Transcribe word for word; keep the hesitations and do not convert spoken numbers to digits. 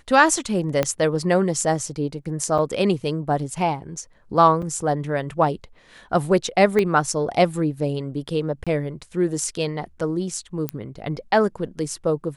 To ascertain this, there was no necessity to consult anything but his hands, long, slender, and white, of which every muscle, every vein became apparent through the skin at the least movement, and eloquently spoke of